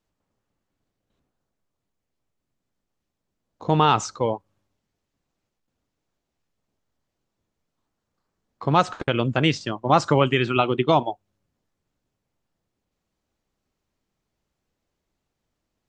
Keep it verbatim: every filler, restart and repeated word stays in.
Comasco. Comasco è lontanissimo. Comasco vuol dire sul lago di Como.